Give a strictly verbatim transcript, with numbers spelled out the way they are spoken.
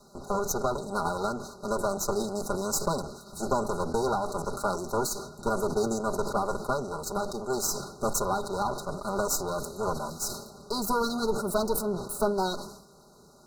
Portugal, in Ireland, and eventually in Italy and Spain. If you don't have a bailout of the creditors, you have a bail-in of the private creditors, like in Greece. That's a likely outcome, unless you have Eurobonds. Is there any way to prevent it from, from that